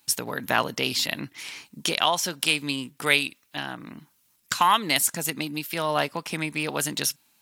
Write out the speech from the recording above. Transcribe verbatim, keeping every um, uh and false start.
the word validation, also gave me great um, calmness, because it made me feel like, okay, maybe it wasn't just